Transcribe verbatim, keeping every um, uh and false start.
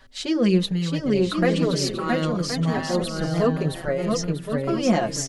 She leaves me she with leaves an incredulous smile, a provoking phrase. Oh, yes.